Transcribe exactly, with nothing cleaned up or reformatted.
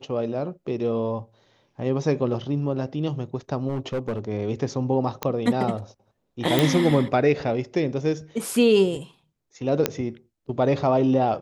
mucho bailar, pero a mí me pasa que con los ritmos latinos me cuesta mucho porque, viste, son un poco más coordinados. Y también son como en pareja, ¿viste? Entonces, Sí, si la otra, si tu pareja baila